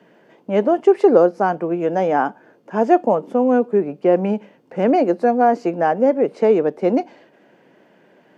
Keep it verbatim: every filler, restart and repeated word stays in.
얘도 줍실로 산두기 유나야 다자콘 송을 구기 겸이 뱀에게 정가식 나 내비 체이버 테니